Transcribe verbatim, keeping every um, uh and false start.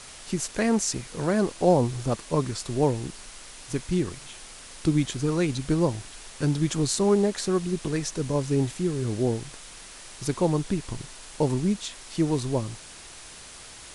His fancy ran on that august world, the peerage, to which the lady belonged, and which was so inexorably placed above the inferior world, the common people, of which he was one.